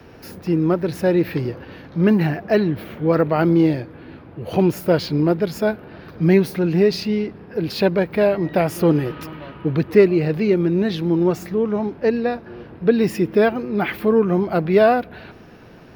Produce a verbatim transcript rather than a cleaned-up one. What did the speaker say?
ستين مدرسة ريفية، منها ألف وأربعمائة وخمسة عشر مدرسة ما يوصل لهاش الشبكة متاع الصونات، وبالتالي هذه من نجم نوصلوا لهم إلا باللي سيتاغ نحفروا لهم أبيار